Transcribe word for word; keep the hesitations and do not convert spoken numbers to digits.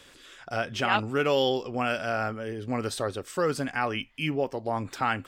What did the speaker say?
Uh, John yep. Riddle one of, um, is one of the stars of Frozen. Ali Ewoldt, a long time